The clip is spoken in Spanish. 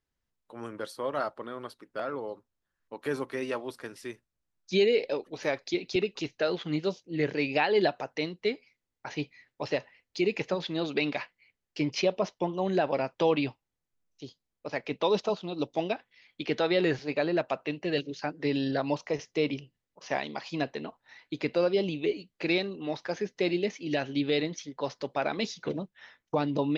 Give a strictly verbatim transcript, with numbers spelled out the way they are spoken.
como inversor a poner un hospital o, o qué es lo que ella busca en sí. Quiere, o o sea, quiere, quiere que Estados Unidos le regale la patente, así, o sea, quiere que Estados Unidos venga, que en Chiapas ponga un laboratorio, sí, o sea, que todo Estados Unidos lo ponga y que todavía les regale la patente del gusa- de la mosca estéril, o sea, imagínate, ¿no? Y que todavía libe- creen moscas estériles y las liberen sin costo para México, ¿no? Cuando